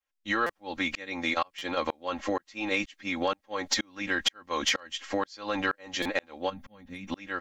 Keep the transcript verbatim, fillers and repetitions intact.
Europe will be getting the option of a one hundred fourteen horsepower one point two liter turbocharged four-cylinder engine and a one point eight liter